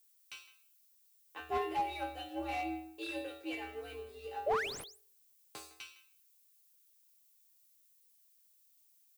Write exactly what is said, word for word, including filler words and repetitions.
Apar gariyo gang'wen iyudo piero ang'wen gi aboro.